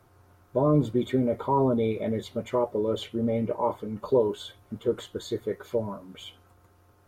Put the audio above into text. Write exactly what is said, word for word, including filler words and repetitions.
Bonds between a colony and its metropolis remained often close and took specific forms.